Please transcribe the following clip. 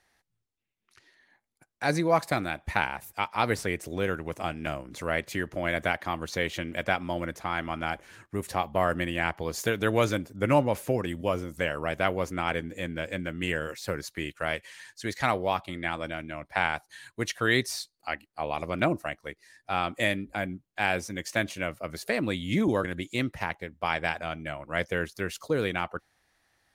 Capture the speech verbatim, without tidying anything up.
As he walks down that path, obviously it's littered with unknowns, right? To your point, at that conversation, at that moment of time on that rooftop bar in Minneapolis, there, there wasn't the normal forty wasn't there, right? That was not in, in the in the mirror, so to speak, right? So he's kind of walking down that unknown path, which creates a, a lot of unknown, frankly. Um, and and as an extension of, of his family, you are going to be impacted by that unknown, right? There's there's clearly an opportunity